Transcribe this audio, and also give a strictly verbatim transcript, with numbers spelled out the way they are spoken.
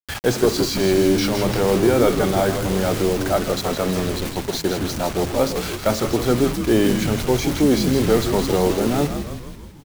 ეს პროცესი შრომატევადია, რადგან არ იქნება ადვილად კარგავს ადამიანებზე ფოკუსირების დაბლოკას, განსაკუთრებით იმ შემთხვევაში, თუ ისინი ბევრს მოძრაობენ